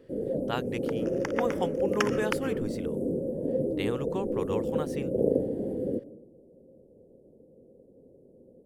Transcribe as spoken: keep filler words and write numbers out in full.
তাক দেখি মই সম্পূৰ্ণৰূপে আচৰিত হৈছিলোঁ। তেওঁলোকৰ প্ৰদৰ্শন আছিল